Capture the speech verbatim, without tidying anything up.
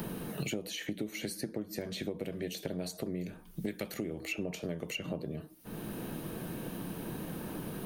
że od świtu wszyscy policjanci w obrębie czternastu mil wypatrują przemoczonego przechodnia.